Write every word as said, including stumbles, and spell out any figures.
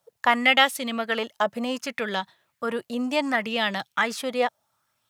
കന്നഡ സിനിമകളിൽ അഭിനയിച്ചിട്ടുള്ള ഒരു ഇന്ത്യൻ നടിയാണ് ഐശ്വര്യ.